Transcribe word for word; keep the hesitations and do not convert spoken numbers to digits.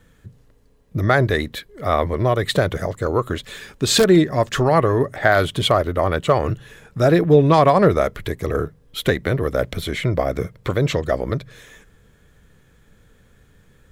The mandate uh, will not extend to healthcare workers. The City of Toronto has decided on its own that it will not honor that particular statement or that position by the provincial government.